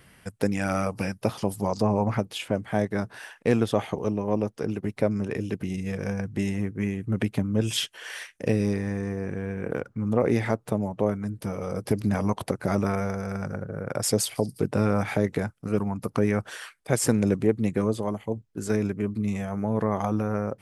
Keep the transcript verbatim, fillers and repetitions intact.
الدنيا بقت داخلة في بعضها ومحدش فاهم حاجة. ايه اللي صح وايه اللي غلط، ايه اللي بيكمل، ايه اللي بي بي بي ما بيكملش. إيه من رأيي حتى موضوع ان انت تبني علاقتك على اساس حب ده حاجة غير منطقية. تحس ان اللي بيبني جواز على حب زي اللي بيبني عمارة على